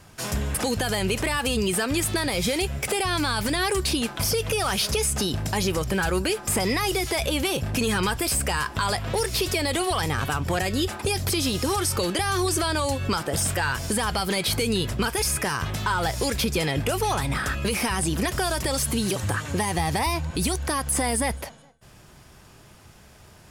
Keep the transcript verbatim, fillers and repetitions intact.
V poutavém vyprávění zaměstnané ženy, která má v náručí tři kila štěstí a život na ruby, se najdete i vy. Kniha mateřská, ale určitě nedovolená vám poradí, jak přežít horskou dráhu zvanou mateřská. Zábavné čtení Mateřská, ale určitě nedovolená. Vychází v nakladatelství Jota. w w w tečka jota tečka cé zet